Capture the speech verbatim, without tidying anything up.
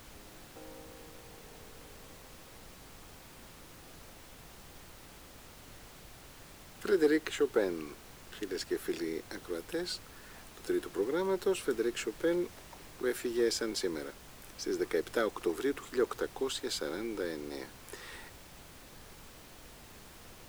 Φρεντερίκ Σοπέν, φίλες και φίλοι ακροατές του τρίτου προγράμματος, Φρεντερίκ Σοπέν που έφυγε σαν σήμερα, στις δεκαεπτά Οκτωβρίου του χίλια οκτακόσια σαράντα εννέα.